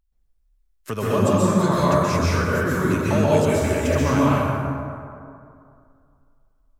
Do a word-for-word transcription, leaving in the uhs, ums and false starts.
For the ones who work hard to ensure everything always be extra mile.